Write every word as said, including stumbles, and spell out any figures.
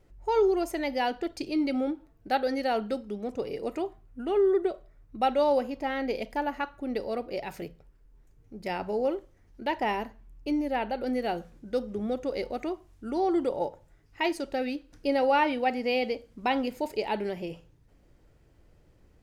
hol wuro Sénégal totti inde mum daɗoniral dogdu moto e oto lolludo badowo hitande e kala hakkunde Europe e Afrique. Jaabowol Dakar innira daɗoniral dogdu moto e oto loludo o hayso tawi ina wawi waɗirede bange fof e aduna he.